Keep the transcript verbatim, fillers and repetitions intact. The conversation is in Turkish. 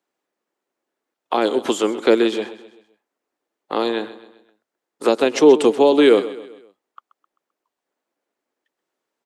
Aynen, upuzun bir kaleci. Aynen. Zaten çoğu topu alıyor.